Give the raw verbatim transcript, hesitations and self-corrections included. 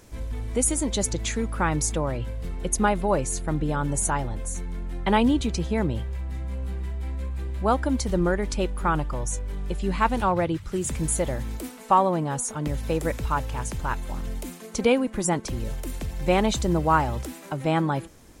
This isn't just a true crime story. It's my voice from beyond the silence. And I need you to hear me. Welcome to the Murder Tape Chronicles. If you haven't already, please consider following us on your favorite podcast platform. Today we present to you Vanished in the Wild, a van life